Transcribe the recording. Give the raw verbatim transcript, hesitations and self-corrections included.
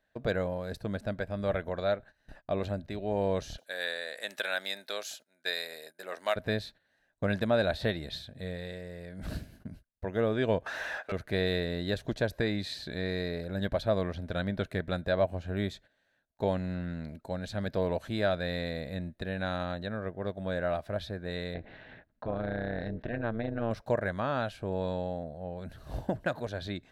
pero esto me está empezando a recordar a los antiguos eh, entrenamientos de, de los martes con el tema de las series. Eh, ¿Por qué lo digo? Los que ya escuchasteis eh, el año pasado los entrenamientos que planteaba José Luis con, con esa metodología de entrena, ya no recuerdo cómo era la frase de co- eh, entrena menos, corre más o, o una cosa así.